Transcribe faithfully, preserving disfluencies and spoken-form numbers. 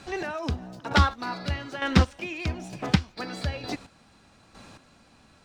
You know about my plans and my schemes.